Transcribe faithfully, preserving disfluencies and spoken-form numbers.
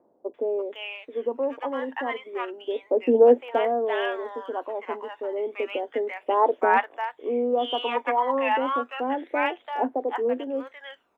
Porque si tú te puedes analizar bien, después si no están, no sé si las cosas son diferentes, te hacen falta, y hasta como que hagan otras faltas, hasta que tú no tienes